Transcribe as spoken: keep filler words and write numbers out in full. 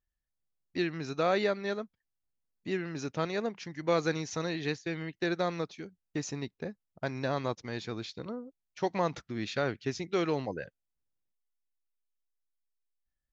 Birbirimizi daha iyi anlayalım. Birbirimizi tanıyalım. Çünkü bazen insana jest ve mimikleri de anlatıyor. Kesinlikle. Hani ne anlatmaya çalıştığını. Çok mantıklı bir iş abi. Kesinlikle öyle olmalı yani.